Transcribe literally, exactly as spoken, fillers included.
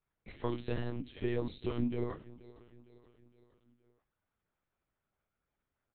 Frozen fails to endure.